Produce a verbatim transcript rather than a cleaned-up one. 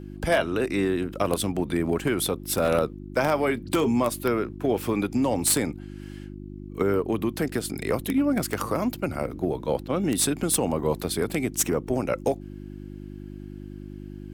Pell i alla som bodde i vårt hus att så här, det här var ju dummaste påfundet någonsin. Och då tänkte jag så, jag tycker det var ganska skönt med den här gågatan. Det var mysigt med en sommargata, så jag tänker inte skriva på den där. Och